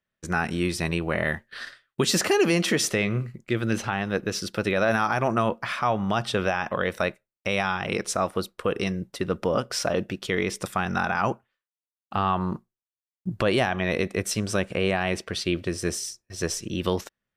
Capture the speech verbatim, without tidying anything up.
is not used anywhere, which is kind of interesting given the time that this was put together. Now, I don't know how much of that, or if like A I itself was put into the books. I would be curious to find that out. Um, but yeah, I mean, it, it seems like A I is perceived as this as this evil thing.